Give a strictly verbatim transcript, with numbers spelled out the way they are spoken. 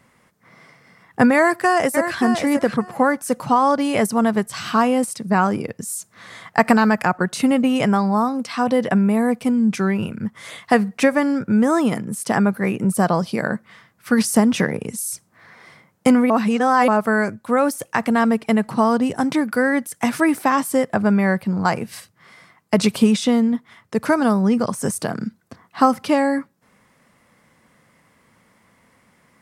America is America a country is a that con- purports equality as one of its highest values. Economic opportunity and the long-touted American dream have driven millions to emigrate and settle here for centuries. In reality, however, gross economic inequality undergirds every facet of American life: education, the criminal legal system, healthcare.